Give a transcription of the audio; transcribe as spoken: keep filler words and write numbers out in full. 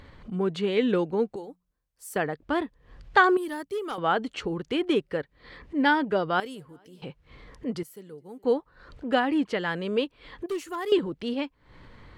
مجھے لوگوں کو سڑک پر تعمیراتی مواد چھوڑتے دیکھ کر ناگواری ہوتی ہے جس سے لوگوں کو گاڑی چلانے میں دشواری ہوتی ہے۔